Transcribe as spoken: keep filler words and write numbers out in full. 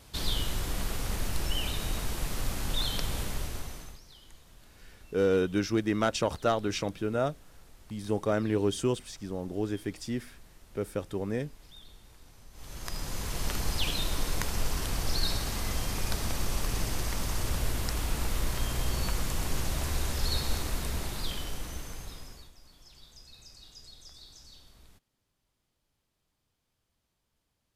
Euh, de jouer des matchs en retard de championnat. Ils ont quand même les ressources puisqu'ils ont un gros effectif, ils peuvent faire tourner.